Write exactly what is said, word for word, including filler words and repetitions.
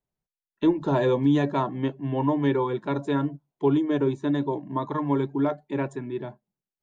Ehunka edo milaka monomero elkartzean, polimero izeneko makromolekulak eratzen dira.